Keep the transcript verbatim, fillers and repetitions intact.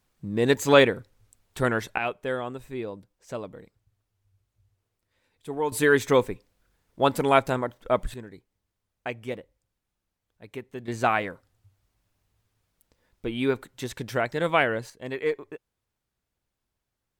Minutes later, Turner's out there on the field celebrating. It's a World Series trophy. Once-in-a-lifetime opportunity. I get it. I get the desire. But you have just contracted a virus, and it, it